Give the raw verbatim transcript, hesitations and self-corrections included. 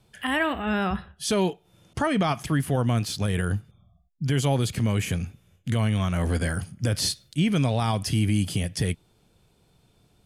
I don't know. So probably about three, four months later, there's all this commotion going on over there. That's even the Loud T V can't take.